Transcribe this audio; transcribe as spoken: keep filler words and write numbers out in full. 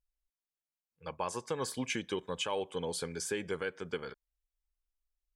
На базата на случаите от началото на осемдесет и девета деветдесета